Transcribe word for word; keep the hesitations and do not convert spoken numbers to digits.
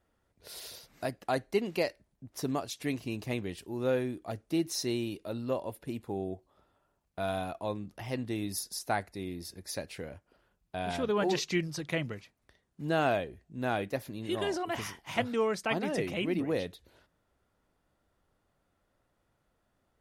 I I didn't get to much drinking in Cambridge, although I did see a lot of people uh, on hen do's, stag do's, et cetera. Uh, you sure they weren't all... just students at Cambridge? No, no, definitely you not. You guys on a hen do or a stag do to Cambridge? Really weird.